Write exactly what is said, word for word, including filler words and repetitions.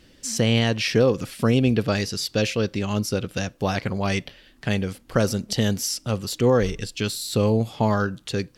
sad show. The framing device, especially at the onset of that black and white kind of present tense of the story, is just so hard to